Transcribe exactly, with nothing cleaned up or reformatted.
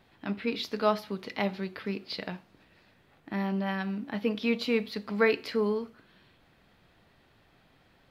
and preach the gospel to every creature. And um, I think YouTube's a great tool